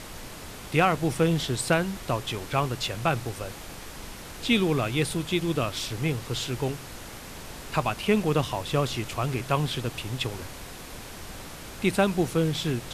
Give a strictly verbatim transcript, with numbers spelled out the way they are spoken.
第二部分是三到九章的前半部分，记录了耶稣基督的使命和事工。他把天国的好消息传给当时的贫穷人。第三部分是